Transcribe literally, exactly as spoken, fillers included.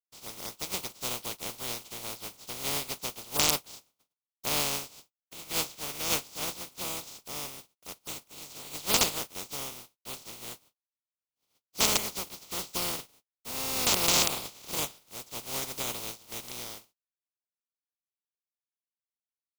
And I think it's set up like every entry hazard. So here he gets up his rocks, and he goes for another seismic toss. Um, I think he's, he's really hurting his own wisdom here. So he gets up his first time. That's how boring the battle is. It made me yawn.